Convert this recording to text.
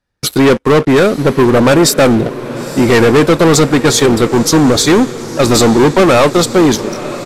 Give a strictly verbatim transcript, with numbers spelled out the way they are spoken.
indústria pròpia de programari estàndard i gairebé totes les aplicacions de consum massiu es desenvolupen a altres països.